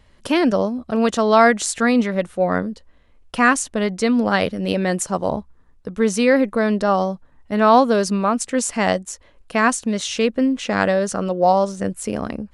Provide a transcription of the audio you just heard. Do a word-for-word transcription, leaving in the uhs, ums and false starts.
Candle, on which a large stranger had formed, cast but a dim light in the immense hovel. The brazier had grown dull, and all those monstrous heads cast misshapen shadows on the walls and ceiling.